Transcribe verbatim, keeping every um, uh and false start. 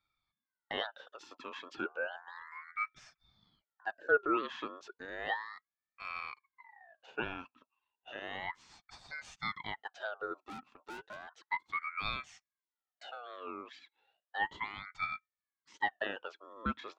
and institutions have mandates that corporations and trade has assisted in the time for decades, but for the last two years are trying to step back as much as